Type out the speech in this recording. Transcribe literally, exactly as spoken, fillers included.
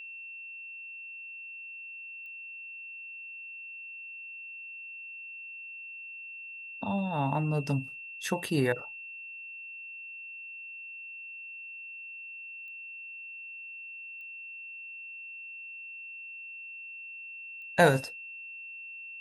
Aa, anladım. Çok iyi ya. Evet.